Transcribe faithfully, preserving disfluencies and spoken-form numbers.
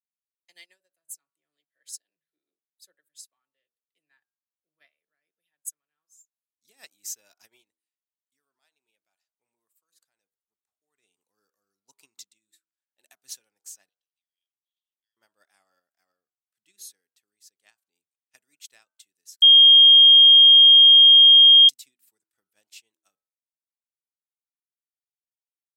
And I know that that's not the only person who sort of responded in that way, right? We had someone else. Yeah, Issa. I mean, you're reminding me about when we were first kind of reporting or, or looking to do an episode on Excited Delirium. Remember, our our producer, Teresa Gaffney, had reached out to this Institute for the Prevention of